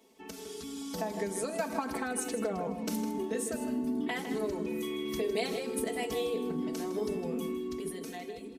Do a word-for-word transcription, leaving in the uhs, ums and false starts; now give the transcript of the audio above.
Dein gesunder Podcast to go. Listen and move. Für mehr Lebensenergie und innere Ruhe. Wir sind Melly